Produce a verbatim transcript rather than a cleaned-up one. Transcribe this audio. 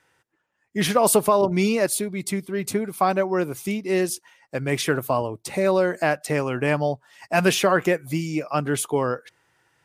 You should also follow me at Subi two three two to find out where the Theet is, and make sure to follow Taylor at Taylor Dammel and the Shark at the underscore.